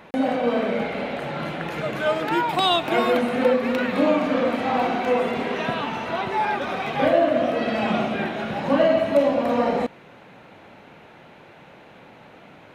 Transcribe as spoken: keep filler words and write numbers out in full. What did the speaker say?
Be calm, dude.